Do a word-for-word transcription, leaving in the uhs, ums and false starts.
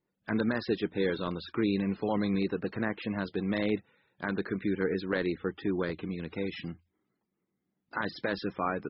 and a message appears on the screen informing me that the connection has been made and the computer is ready for two-way communication. I specify that